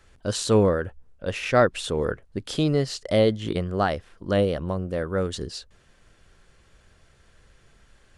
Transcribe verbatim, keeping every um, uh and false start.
A sword, a sharp sword, the keenest edge in life lay among their roses.